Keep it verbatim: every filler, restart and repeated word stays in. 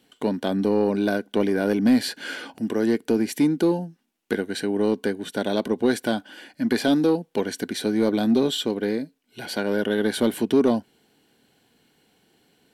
contando la actualidad del mes. Un proyecto distinto, pero que seguro te gustará la propuesta, empezando por este episodio hablando sobre la saga de Regreso al Futuro.